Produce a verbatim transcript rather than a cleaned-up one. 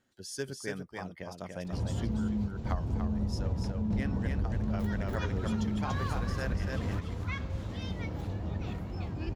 specifically, specifically on the podcast, on the podcast I find is super, super powerful. powerful. So, so again, we're going to cover, we're going to cover those two topics that I said. I said